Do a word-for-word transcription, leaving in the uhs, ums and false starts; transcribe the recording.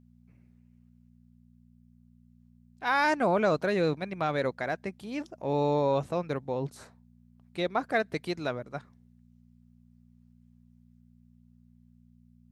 Ah, no, la otra yo me animaba a ver o Karate Kid o Thunderbolts. Que más Karate Kid, la verdad.